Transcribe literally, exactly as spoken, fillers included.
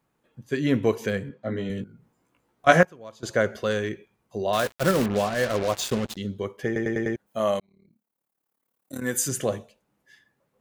The Ian Book thing. I mean, I had to watch this guy play a lot. I don't know why I watched so much Ian Book tape. Um, and it's just like